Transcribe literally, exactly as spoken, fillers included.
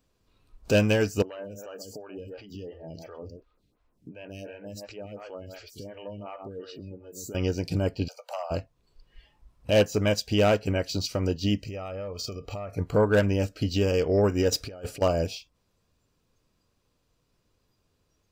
Then there's the last forty F P G A naturally. Then add an S P I flash for standalone operation when this thing isn't connected to the Pi. Add some S P I connections from the G P I O so the Pi can program the F P G A or the S P I flash.